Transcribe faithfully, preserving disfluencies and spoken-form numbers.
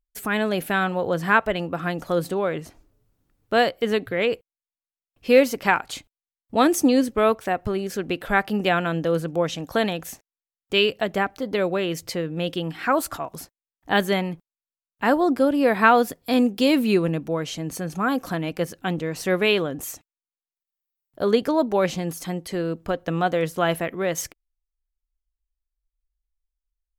finally found what was happening behind closed doors. But is it great? Here's the catch. Once news broke that police would be cracking down on those abortion clinics, they adapted their ways to making house calls, as in, I will go to your house and give you an abortion since my clinic is under surveillance. Illegal abortions tend to put the mother's life at risk.